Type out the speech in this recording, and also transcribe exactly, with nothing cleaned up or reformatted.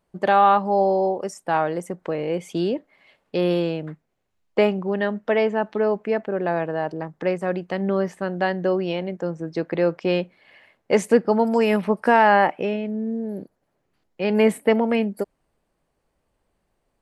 un trabajo estable, se puede decir. Em, Tengo una empresa propia, pero la verdad, la empresa ahorita no está andando bien, entonces yo creo que estoy como muy enfocada en, en este momento.